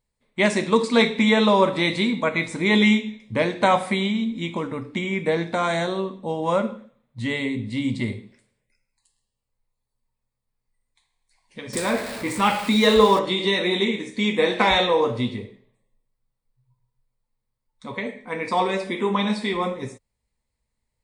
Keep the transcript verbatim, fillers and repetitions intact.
Yes, it looks like T L over J G, but it's really delta phi equal to T delta L over J G J. Can you see that? It's not T L over G J really, it is T delta L over G J. Okay, and it's always phi two minus phi one is